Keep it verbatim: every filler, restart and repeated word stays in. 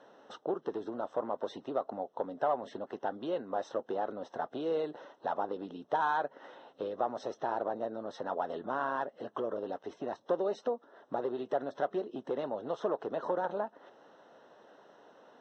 curte desde una forma positiva, como comentábamos, sino que también va a estropear nuestra piel, la va a debilitar, eh, vamos a estar bañándonos en agua del mar, el cloro de las piscinas, todo esto va a debilitar nuestra piel y tenemos no solo que mejorarla,